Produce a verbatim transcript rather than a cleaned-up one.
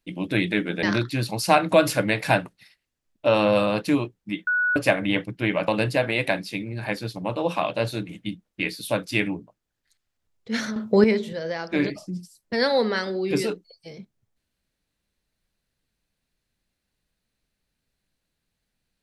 你不对，对不对？就啊，就是从三观层面看，呃，就你讲你也不对吧？当人家没有感情还是什么都好，但是你你也是算介入嘛。对啊，我也觉得呀，反正对，反正我蛮无语的。可是诶